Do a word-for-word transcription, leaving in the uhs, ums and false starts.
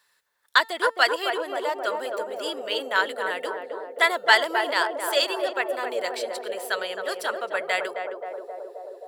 అతడు పదిహేడు వందల తొంభై తొమ్మిది మే నాలుగు నాడు తన బలమైన సేరింగపట్నాన్ని రక్షించుకునే సమయంలో చంపబడ్డాడు.